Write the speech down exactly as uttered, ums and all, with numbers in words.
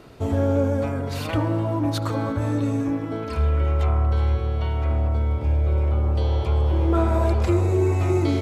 Yeah, storm is coming in. My deep